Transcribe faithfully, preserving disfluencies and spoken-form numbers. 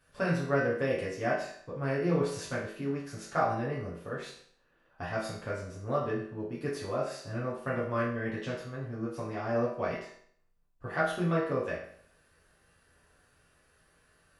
Plans are rather vague as yet, but my idea was to spend a few weeks in Scotland and England first. I have some cousins in London who will be good to us, and an old friend of mine married a gentleman who lives on the Isle of Wight. Perhaps we might go there.